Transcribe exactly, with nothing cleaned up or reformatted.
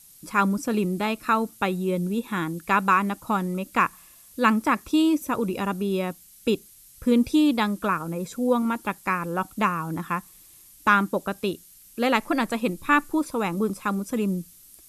ชาวมุสลิมได้เข้าไปเยือนวิหารกาบะนครเมกกะหลังจากที่ซาอุดิอาระเบียปิดพื้นที่ดังกล่าวในช่วงมาตรการล็อกดาวน์นะคะตามปกติหลายๆคนอาจจะเห็นภาพผู้แสวงบุญชาวมุสลิม